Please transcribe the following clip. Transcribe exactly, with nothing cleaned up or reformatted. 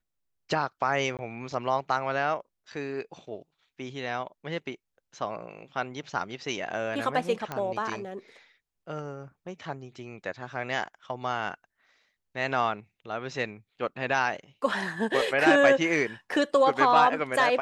จากไปผมสำรองตังค์มาแล้วคือโอ้โหปีที่แล้วไม่ใช่ปีสองพันยี่สิบสามยี่สิบสี่อ่ะเออที่เขาไปสิงคโปนั้นไม่ไม่ทันจริงร์ป่ะอันนั้นๆเออไม่ทันจริงๆแต่ถ้าครั้งเนี้ยเขามาแน่นอนร้อยเปอร์เซ็นต์จดให้ได้กว่า กดไม่ คือได้ไปที่อื่นคือตัวกดไม่ได้พร้อมใจกดไม่ได้ไป